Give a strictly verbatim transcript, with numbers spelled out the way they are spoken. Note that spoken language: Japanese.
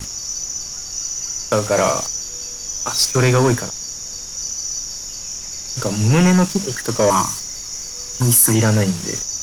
だから足トレが多いから、なんか胸の筋肉とかは本質いらないんで。